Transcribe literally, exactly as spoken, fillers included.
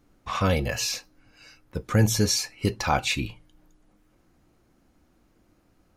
Highness, the Princess Hitachi.